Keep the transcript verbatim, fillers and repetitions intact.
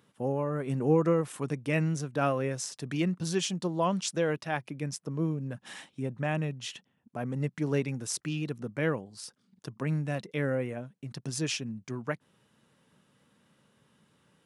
For in order for the Gens of Dalius to be in position to launch their attack against the moon, he had managed, by manipulating the speed of the barrels, to bring that area into position direct.